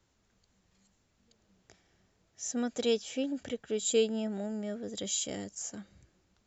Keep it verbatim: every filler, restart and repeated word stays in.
смотреть фильм приключения мумия возвращается